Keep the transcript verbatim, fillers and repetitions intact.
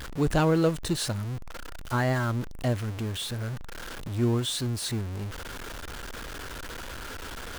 With our love to Sam, I am ever, dear sir, yours sincerely,